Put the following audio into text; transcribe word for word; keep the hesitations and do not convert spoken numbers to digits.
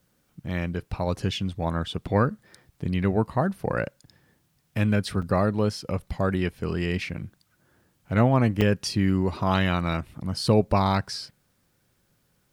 And if politicians want our support, they need to work hard for it. And that's regardless of party affiliation. I don't want to get too high on a on a soapbox